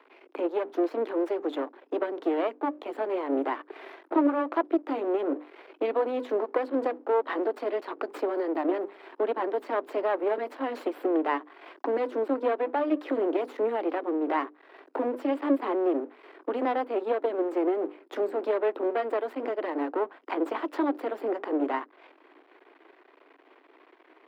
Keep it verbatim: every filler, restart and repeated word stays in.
대기업 중심 경제구조, 이번 기회에 꼭 개선해야 합니다. 콩으로 커피타임님, 일본이 중국과 손잡고 반도체를 적극 지원한다면 우리 반도체 업체가 위험에 처할 수 있습니다. 국내 중소기업을 빨리 키우는 게 중요하리라 봅니다. 공칠삼사님, 우리나라 대기업의 문제는 중소기업을 동반자로 생각을 안 하고 단지 하청업체로 생각합니다.